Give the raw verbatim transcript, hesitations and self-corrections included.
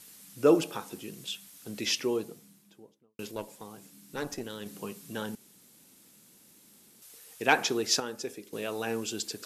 those pathogens and destroy them to what's known as log five, ninety-nine point nine. It actually scientifically allows us to